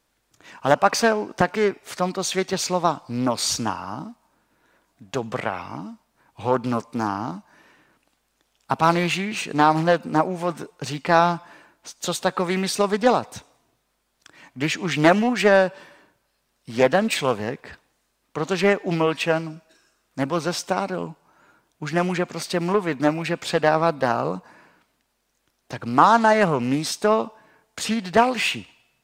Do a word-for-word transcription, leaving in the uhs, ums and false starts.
Ale pak se taky v tomto světě slova nosná, dobrá, hodnotná. A Pán Ježíš nám hned na úvod říká, co s takovými slovy dělat. Když už nemůže jeden člověk, protože je umlčen nebo zestárl, už nemůže prostě mluvit, nemůže předávat dál, tak má na jeho místo přijít další.